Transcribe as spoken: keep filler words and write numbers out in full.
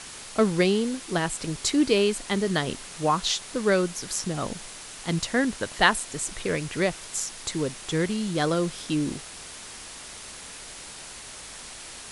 A rain lasting two days and a night washed the roads of snow and turned the fast-disappearing drifts to a dirty yellow hue.